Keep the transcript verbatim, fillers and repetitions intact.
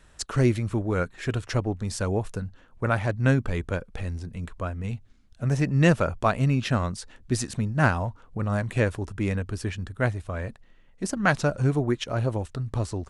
Its craving for work should have troubled me so often when I had no paper, pens and ink by me, and that it never, by any chance, visits me now when I am careful to be in a position to gratify it, is a matter over which I have often puzzled.